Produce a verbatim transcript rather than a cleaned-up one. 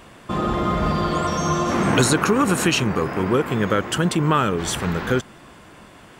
As the crew of a fishing boat were working about twenty miles from the coast,